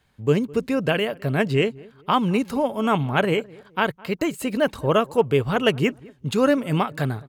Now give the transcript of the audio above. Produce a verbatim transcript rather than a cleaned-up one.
ᱵᱟᱹᱧ ᱯᱟᱹᱛᱭᱟᱹᱣ ᱫᱟᱲᱮᱭᱟᱜ ᱠᱟᱱᱟ ᱡᱮ ᱟᱢ ᱱᱤᱛᱦᱚᱸ ᱚᱱᱟ ᱢᱟᱨᱮ ᱟᱨ ᱠᱮᱴᱮᱡ ᱥᱤᱠᱷᱱᱟᱹᱛ ᱦᱚᱨᱟ ᱠᱚ ᱵᱮᱣᱦᱟᱨ ᱞᱟᱹᱜᱤᱫ ᱡᱳᱨᱮᱢ ᱮᱢᱟᱜ ᱠᱟᱱᱟ !